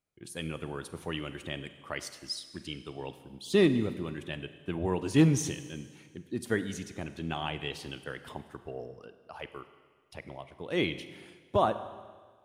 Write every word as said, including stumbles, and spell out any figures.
In other words, before you understand that Christ has redeemed the world from sin, you have to understand that the world is in sin. And it, it's very easy to kind of deny this in a very comfortable, hyper-technological age. But